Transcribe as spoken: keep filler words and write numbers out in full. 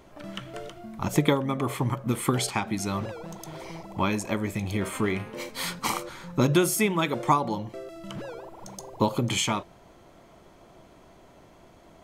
I think I remember from the first Happy Zone. Why is everything here free? That does seem like a problem. Welcome to shop.